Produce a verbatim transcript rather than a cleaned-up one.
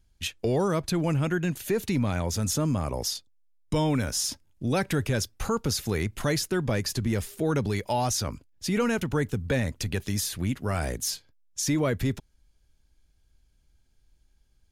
or up to one hundred fifty miles on some models. Bonus, Lectric has purposefully priced their bikes to be affordably awesome, so you don't have to break the bank to get these sweet rides. See why people